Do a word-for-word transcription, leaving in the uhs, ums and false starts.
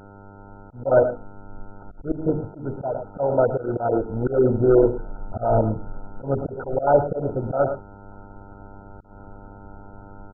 but we can keep in touch so much, everybody. We really do. Um, I'm going to say Kawhi said it's a dark